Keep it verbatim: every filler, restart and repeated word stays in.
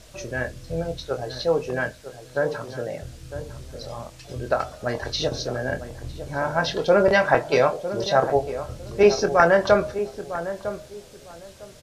주는 생명치도 다시 채워주는 그런 장소네요. 그래서 모두 다 많이 다치셨으면은 하시고 저는 그냥 갈게요. 무시하고 페이스바는 점 페이스바는 점